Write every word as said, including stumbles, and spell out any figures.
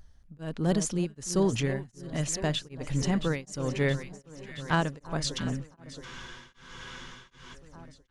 But let us leave the soldier, especially the contemporary soldier, out of the question.